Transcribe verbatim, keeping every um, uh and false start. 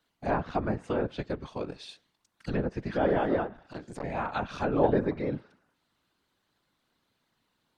היה חמישה עשר אלף שקל בחודש. אני רציתי... זה היה היעד. זה היה החלום. לאיזה גיל?